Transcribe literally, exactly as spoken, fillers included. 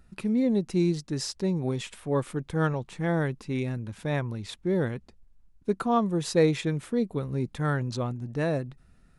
Communities distinguished for fraternal charity and the family spirit, the conversation frequently turns on the dead.